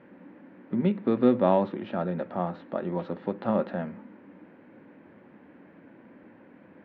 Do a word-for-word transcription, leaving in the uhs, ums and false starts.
We made verbal vows to each other in the past, but it was a futile attempt.